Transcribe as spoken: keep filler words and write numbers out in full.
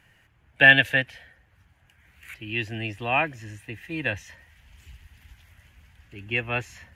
benefit to using these logs is they feed us. They give us